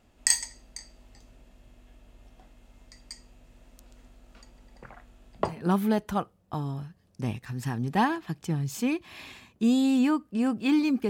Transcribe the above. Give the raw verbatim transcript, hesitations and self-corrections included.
네, 러브레터 어, 네 감사합니다. 박지원 씨. 이육육일 님께